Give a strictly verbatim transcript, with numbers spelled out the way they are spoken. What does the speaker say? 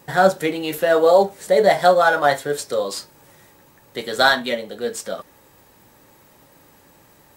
How's bidding you farewell? Stay the hell out of my thrift stores. Because I'm getting the good stuff.